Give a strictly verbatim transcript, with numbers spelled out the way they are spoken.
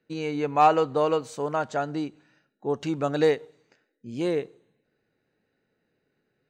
یہ مال و دولت، سونا چاندی، کوٹھی بنگلے، یہ